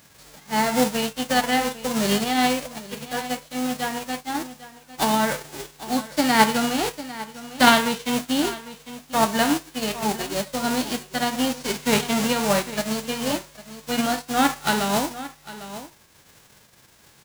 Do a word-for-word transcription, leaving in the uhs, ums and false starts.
है वो वेट ही कर रहा है, उसको मिलने आए फिजिकल सेक्शन में जाने का चांस, और उस सिनेरियो में स्टारवेशन की प्रॉब्लम क्रिएट हो गई है। तो हमें इस तरह की सिचुएशन भी अवॉइड करनी चाहिए। We must not allow